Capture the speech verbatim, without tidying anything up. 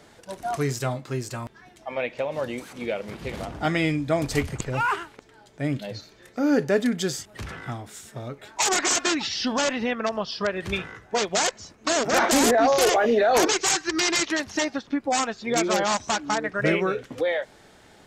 Please don't, please don't. I'm gonna kill him, or do you, you got him? You take him out. I mean, don't take the kill. Thank nice. you. Uh, that dude just... Oh, fuck. Oh my god, dude, he shredded him and almost shredded me. Wait, what? Wait, what? I need help, I need help. How many times did me and Adrian say there's people on us and you guys are like, oh, fuck, find a grenade? They were... Where?